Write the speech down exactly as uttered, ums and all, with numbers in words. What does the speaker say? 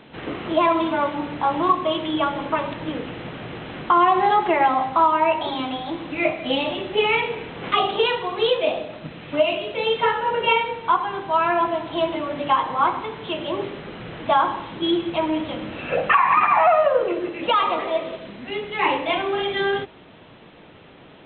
We had to leave our, a little baby on the front stoop. Our little girl, our Annie. You're Annie's parents? I can't believe it. Where did you say you come from again? Up on the farm up in Camden where they got lots of chickens, ducks, geese, and roosters. Gotcha, sis. Rooster, I never would have known.